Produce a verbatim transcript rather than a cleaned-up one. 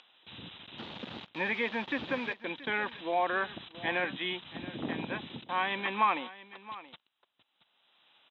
An irrigation system that conserves water, energy, and thus time and money.